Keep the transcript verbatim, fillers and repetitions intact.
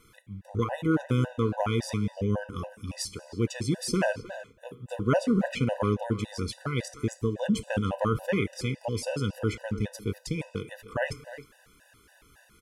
brighter than the rising morn of Easter, which, as you said, the resurrection of our Lord Jesus Christ is the linchpin of our faith. Saint Paul says in First Corinthians fifteen that if Christ